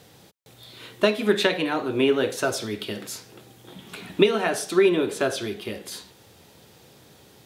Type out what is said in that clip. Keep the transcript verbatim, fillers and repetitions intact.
Thank you for checking out the Miele accessory kits. Miele has three new accessory kits.